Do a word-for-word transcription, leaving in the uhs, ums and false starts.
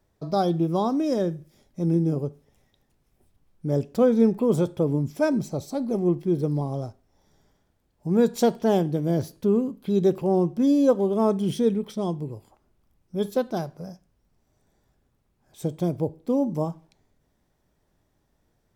די Duvami är minor. Men tredje kurset tog om fem, så sagde väl plus de mala. Och med septembre vingt tout, qui de Grand Empire au Grand-Duché de Luxembourg. Med septembre. Septembre, octobre.